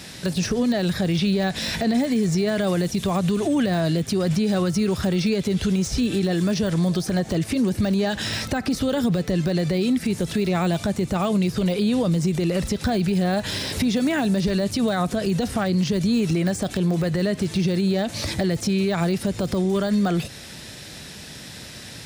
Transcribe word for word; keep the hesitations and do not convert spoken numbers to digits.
الشؤون الخارجية أن هذه الزيارة والتي تعد الأولى التي يؤديها وزير خارجية تونسي إلى المجر منذ سنة ألفين وثمانية تعكس رغبة البلدين في تطوير علاقات التعاون الثنائي ومزيد الارتقاء بها في جميع المجالات وإعطاء دفع جديد لنسق المبادلات التجارية التي عرفت تطورا ملحوظا.